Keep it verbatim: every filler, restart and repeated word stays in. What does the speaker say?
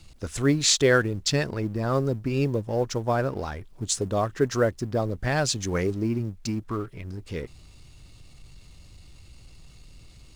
The three stared intently down the beam of ultraviolet light, which the doctor directed down the passageway leading deeper into the cave.